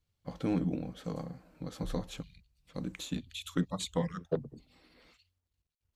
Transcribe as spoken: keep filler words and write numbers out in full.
Partons, mais bon, ça va, on va s'en sortir. Faire des petits, petits trucs par-ci par-là, quoi.